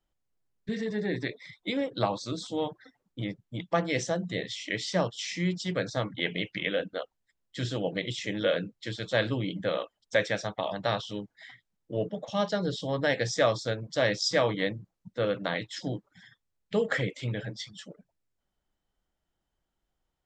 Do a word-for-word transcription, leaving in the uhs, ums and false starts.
对对对对对，因为老实说，你你半夜三点，学校区基本上也没别人了，就是我们一群人，就是在露营的，再加上保安大叔，我不夸张的说，那个笑声在校园的哪一处都可以听得很清楚。